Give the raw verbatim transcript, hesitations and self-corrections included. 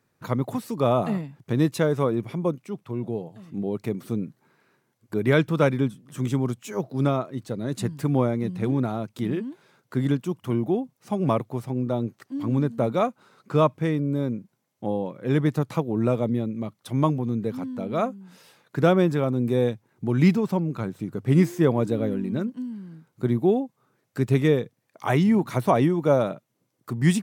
가면 코스가 네. 베네치아에서 한번 쭉 돌고 네. 뭐 이렇게 무슨 그 리알토 다리를 중심으로 쭉 운하 있잖아요. 제트 음. 모양의 음. 대운하 길. 음. 그 길을 쭉 돌고 성 마르코 성당 방문했다가 음. 그 앞에 있는 어, 엘리베이터 타고 올라가면 막 전망 보는 데 갔다가 음. 그 다음에 이제 가는 게 뭐 리도 섬 갈 수 있고 베니스 영화제가 열리는 음. 그리고 그 되게 아이유 가수 아이유가 그 뮤직